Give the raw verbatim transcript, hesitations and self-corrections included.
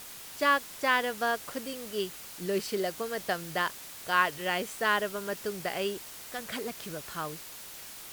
ꯆꯥꯛ ꯆꯥꯔꯕ ꯈꯨꯗꯤꯡꯒꯤ ꯂꯣꯏꯁꯤꯜꯂꯛꯄ ꯃꯇꯝꯗ ꯀꯔꯗ ꯔꯥꯏꯁ ꯆꯥꯔꯕ ꯃꯇꯨꯡꯗ ꯑꯩ ꯀꯟꯈꯠꯂꯛꯈꯤꯕ ꯐꯥꯎꯏ ꯫